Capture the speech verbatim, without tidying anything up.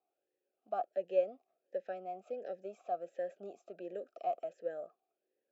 But again, the financing of these services needs to be looked at as well.